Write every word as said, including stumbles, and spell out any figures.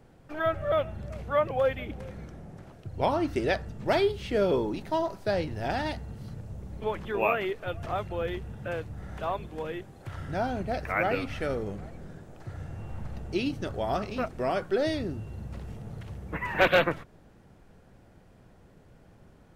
Run, run, run, Whitey. Whitey, that's Rachel. You can't say that. Well, you're what? White, and I'm white, and Dom's white. No, that's kind Rachel. Of. He's not white, he's bright blue.